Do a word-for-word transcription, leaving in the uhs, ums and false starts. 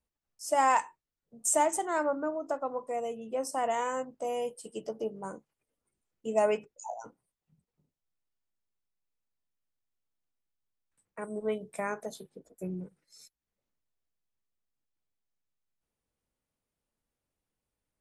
O sea, salsa nada más me gusta como que de Gillo Sarante, Chiquito Timbán y David. A mí me encanta Chiquito Timbán.